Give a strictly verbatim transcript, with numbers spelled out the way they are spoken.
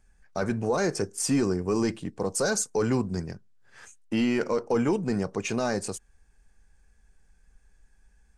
а відбувається цілий великий процес олюднення. І олюднення починається